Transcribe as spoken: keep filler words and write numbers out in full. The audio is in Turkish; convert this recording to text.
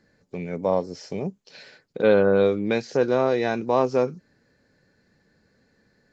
kullanıyor bazısının. Ee, mesela yani bazen